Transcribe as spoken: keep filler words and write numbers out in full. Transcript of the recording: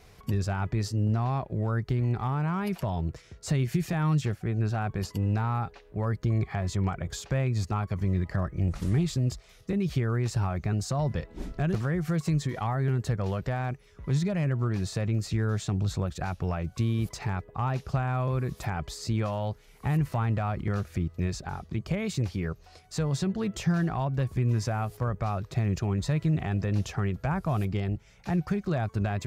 This app is not working on iPhone. So if you found your fitness app is not working as you might expect, it's not giving you the correct information, then here is how you can solve it. Now the very first things we are going to take a look at, we're just going to head over to the settings here, simply select Apple I D, tap iCloud, tap See All, and find out your fitness application here. So simply turn off the fitness app for about ten to twenty seconds and then turn it back on again, and quickly after that